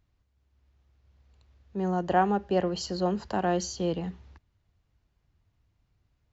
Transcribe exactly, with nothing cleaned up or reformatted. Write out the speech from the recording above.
мылодрама первый сезон вторая серия